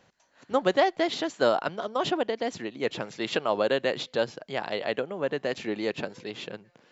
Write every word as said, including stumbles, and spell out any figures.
No, but that that's just the I'm not I'm not sure whether that's really a translation or whether that's just ya I I don't know whether that's really a translation